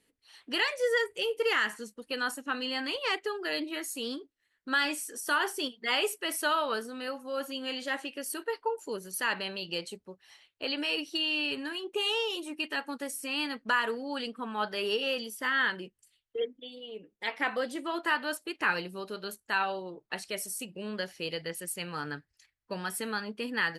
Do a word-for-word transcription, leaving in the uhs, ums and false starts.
Grandes entre aspas, porque nossa família nem é tão grande assim, mas só assim, dez pessoas, o meu vozinho ele já fica super confuso, sabe, amiga? Tipo, ele meio que não entende o que tá acontecendo, barulho incomoda ele, sabe? Ele acabou de voltar do hospital. Ele voltou do hospital, acho que essa segunda-feira dessa semana, com uma semana internado.